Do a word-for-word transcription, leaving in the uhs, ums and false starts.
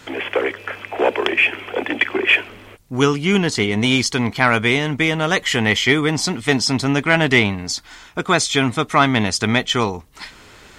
Hemispheric cooperation and integration. Will unity in the Eastern Caribbean be an election issue in Saint Vincent and the Grenadines? A question for Prime Minister Mitchell.